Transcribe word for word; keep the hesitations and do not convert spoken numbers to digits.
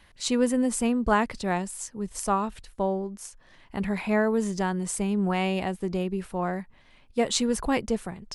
She was in the same black dress with soft folds, and her hair was done the same way as the day before, yet she was quite different.